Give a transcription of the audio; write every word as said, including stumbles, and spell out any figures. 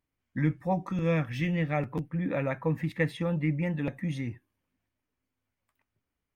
Le procureur général conclut à la confiscation des biens de l'accusé.